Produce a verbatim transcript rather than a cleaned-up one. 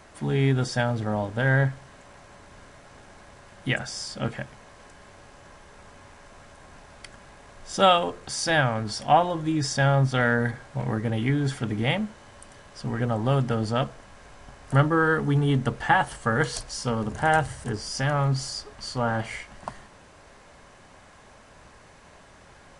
Hopefully the sounds are all there. Yes, okay. So, sounds. All of these sounds are what we're going to use for the game. So we're going to load those up. Remember, we need the path first. So the path is sounds slash